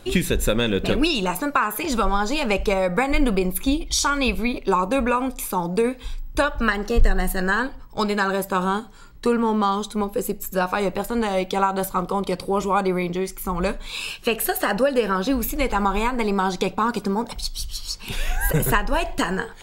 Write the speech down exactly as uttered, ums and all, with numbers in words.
cette semaine, le top? Ben oui, la semaine passée, je vais manger avec euh, Brandon Dubinsky, Sean Avery, leurs deux blondes qui sont deux top mannequins internationaux. On est dans le restaurant, tout le monde mange, tout le monde fait ses petites affaires. Il y a personne euh, qui a l'air de se rendre compte qu'il y a trois joueurs des Rangers qui sont là. Fait que ça, ça doit le déranger aussi d'être à Montréal, d'aller manger quelque part, que tout le monde... Ça, ça doit être tannant.